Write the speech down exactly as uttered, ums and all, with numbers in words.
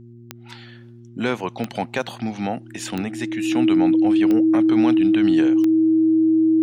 L'œuvre comprend quatre mouvements et son exécution demande environ un peu moins d'une demi-heure.